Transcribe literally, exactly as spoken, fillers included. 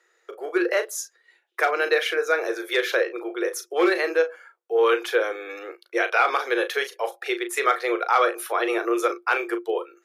Google Ads, kann man an der Stelle sagen. Also wir schalten Google Ads ohne Ende. Und ähm, ja, da machen wir natürlich auch P P C-Marketing und arbeiten vor allen Dingen an unseren Angeboten.